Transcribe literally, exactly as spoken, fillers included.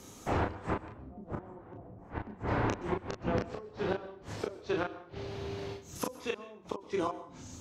Focus at home, focus at home, focus at home, focus at home.